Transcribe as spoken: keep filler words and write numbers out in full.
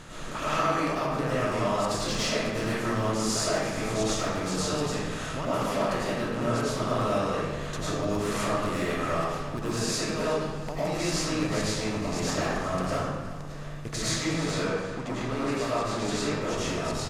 Hurry up and down the aisles to check that everyone's safe before strapping the facility. One flight attendant noticed Muhammad Ali toward the front of the aircraft with a seatbelt obviously resting on his hat undone. "Excuse me, sir, would you please fasten your seatbelt?" she asked.